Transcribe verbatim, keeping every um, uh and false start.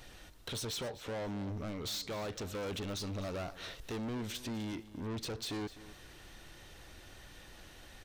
because they swapped from I think it was Sky to Virgin or something like that. They moved the router to